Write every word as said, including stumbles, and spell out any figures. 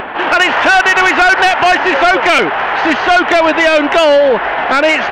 And it's turned into his own net by Sissoko. Sissoko with the own goal, and it's